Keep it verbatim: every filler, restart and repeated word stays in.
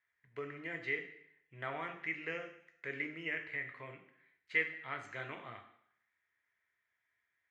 ᱵᱟᱹᱱᱩᱧᱟ ᱡᱮ ᱱᱟᱣᱟᱱ ᱛᱤᱨᱞᱟᱹ ᱛᱟᱹᱞᱤᱢᱤᱭᱟᱹ ᱴᱷᱮᱱ ᱠᱷᱚᱱ ᱪᱮᱫ ᱟᱸᱥ ᱜᱟᱱᱚᱜᱼᱟ?